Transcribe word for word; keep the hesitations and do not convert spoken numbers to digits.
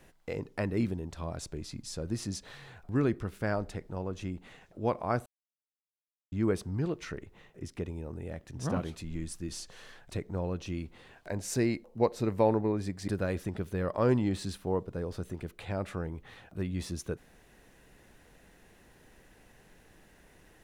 and, and even entire species. So this is really profound technology. What I think the U S military is getting in on the act and right. starting to use this technology and see what sort of vulnerabilities exist. Do they think of their own uses for it, but they also think of countering the uses that